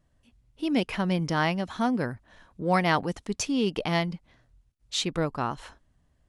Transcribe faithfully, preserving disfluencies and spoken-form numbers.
He may come in dying of hunger, worn out with fatigue, and—" She broke off.